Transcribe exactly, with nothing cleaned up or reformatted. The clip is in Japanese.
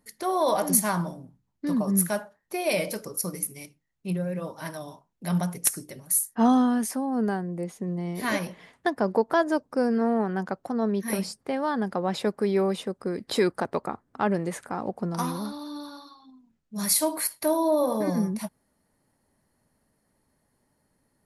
と、あとうん。サーモンとかをうんうん。使って、ちょっとそうですね。いろいろ、あの、頑張って作ってます。ああ、そうなんですね。え、はい。なんかご家族のなんか好みとしはい。ては、なんか和食、洋食、中華とかあるんですか？お好みは。ああ、和食と、うん。